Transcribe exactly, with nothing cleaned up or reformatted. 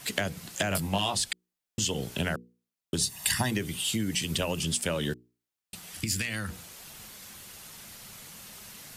at, at a mosque in our was kind of a huge intelligence failure. He's there.